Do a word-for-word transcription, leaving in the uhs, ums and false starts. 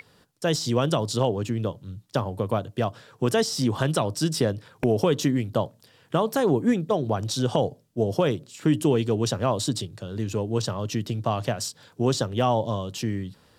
在洗完澡之后我会去运动，嗯，这样好怪怪的，不要。我在洗完澡之前我会去运动，然后在我运动完之后我会去做一个我想要的事情，可能例如说我想要去听 podcast， 我想要呃去